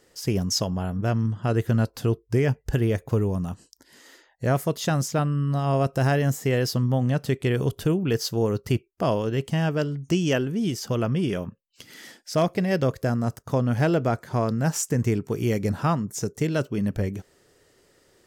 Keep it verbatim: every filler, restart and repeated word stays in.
sensommaren. Vem hade kunnat trott det pre-corona? Jag har fått känslan av att det här är en serie som många tycker är otroligt svår att tippa, och det kan jag väl delvis hålla med om. Saken är dock den att Connor Hellebuyck har nästintill på egen hand sett till att Winnipeg